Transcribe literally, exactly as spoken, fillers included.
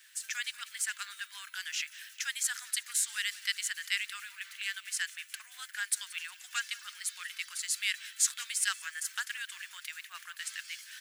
ჩვენი ქვეყნის საკანონმდებლო ორგანოში ჩვენი სახელმწიფოს სუვერენიტეტისა და ტერიტორიული მთლიანობისადმი მტრულად განწყობილი ოკუპანტი ქვეყნის პოლიტიკოსის მიერ სხდომის წაყვანას პატრიოტული მოტივით ვაპროტესტებდით.